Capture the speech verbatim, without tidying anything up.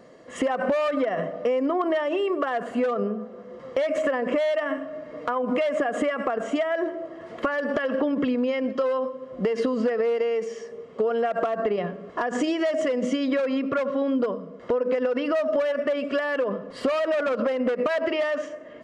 se apoya en una invasión extranjera, aunque esa sea parcial, falta el cumplimiento de sus deberes con la patria. Así de sencillo y profundo, porque lo digo fuerte y claro, solo los vendepatrias